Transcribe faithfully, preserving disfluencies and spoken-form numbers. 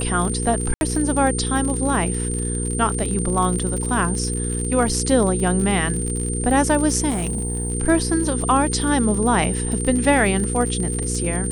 count that persons of our time of life, not that you belong to the class, you are still a young man, but as I was saying, persons of our time of life have been very unfortunate this year.